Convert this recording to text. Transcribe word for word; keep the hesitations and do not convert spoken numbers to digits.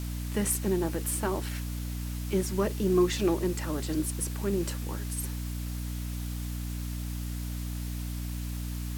This in and of itself is what emotional intelligence is pointing towards.